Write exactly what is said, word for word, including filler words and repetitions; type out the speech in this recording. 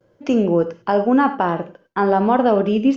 tingut alguna part en la mort d'Eurídice